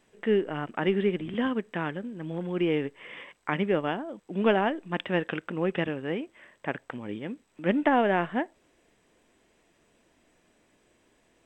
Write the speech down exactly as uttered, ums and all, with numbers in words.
அறிகுறிகள் இல்லாவிட்டாலும் இந்த முகமூடியை அணிபவா உங்களால் மற்றவர்களுக்கு நோய் பெறுவதை தடுக்க முடியும். இரண்டாவதாக